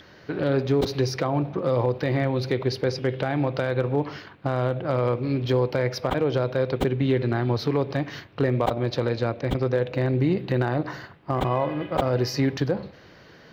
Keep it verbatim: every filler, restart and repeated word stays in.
जो डिस्काउंट होते हैं उसके कोई स्पेसिफिक टाइम होता है, अगर वो जो होता है एक्सपायर हो जाता है तो फिर भी ये डिनाई मौसूल होते हैं, क्लेम बाद में चले जाते हैं। तो that can be denial received to the